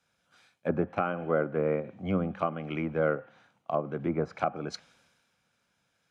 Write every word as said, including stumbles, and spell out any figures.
at the time where the new incoming leader of the biggest capitalist